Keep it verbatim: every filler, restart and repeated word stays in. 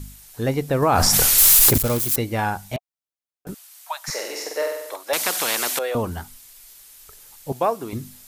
λέγεται Rust και πρόκειται για ένα που εξελίσσεται τον δέκατο ένατο αιώνα. Ο Baldwin